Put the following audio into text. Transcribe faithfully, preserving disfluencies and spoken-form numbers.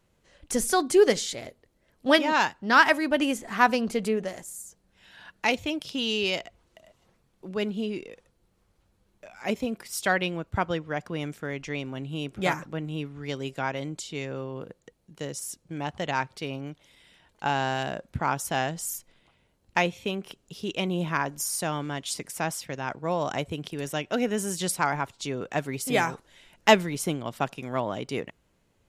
to still do this shit when yeah. not everybody's having to do this. I think he, when he, I think starting with probably Requiem for a Dream, when he, yeah. when he really got into this method acting uh, process, I think he, and he had so much success for that role. I think he was like, okay, this is just how I have to do every single, yeah. every single fucking role I do.